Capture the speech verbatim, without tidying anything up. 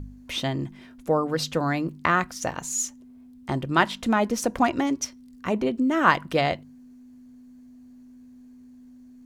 option for restoring access. And much to my disappointment, I did not get